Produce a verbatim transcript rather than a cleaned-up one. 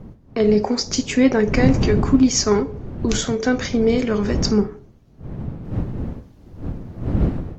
Elle est constituée d'un calque coulissant où sont imprimés leurs vêtements.